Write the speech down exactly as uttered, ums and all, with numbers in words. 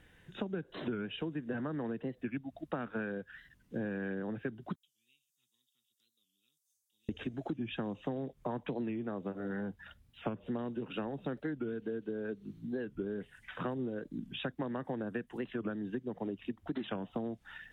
Toutes sortes de, de choses, évidemment, mais on a été inspiré beaucoup par... Euh, euh, on a fait beaucoup de tournées. On a écrit beaucoup de chansons en tournée dans un sentiment d'urgence, un peu de, de, de, de, de prendre le, chaque moment qu'on avait pour écrire de la musique. Donc, on a écrit beaucoup des chansons